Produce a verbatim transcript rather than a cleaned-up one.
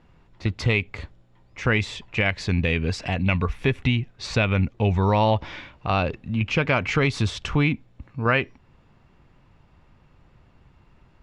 to take Trayce Jackson-Davis at number fifty-seven overall. Uh, you check out Trayce's tweet, right?